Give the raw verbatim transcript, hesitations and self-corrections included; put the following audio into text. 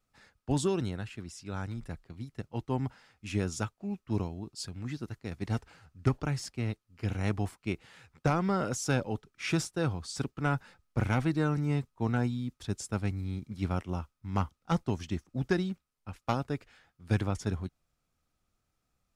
pozorně naše vysílání, tak víte o tom, že za kulturou se můžete také vydat do pražské Grébovky. Tam se od šestého srpna pravidelně konají představení divadla M A. A to vždy v úterý a v pátek ve dvacet hodin.